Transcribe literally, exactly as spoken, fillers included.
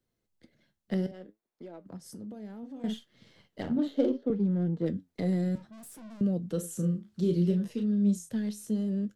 Eee, ya aslında bayağı var. E, ama şey sorayım önce. Eee, nasıl bir moddasın? Gerilim filmi mi istersin?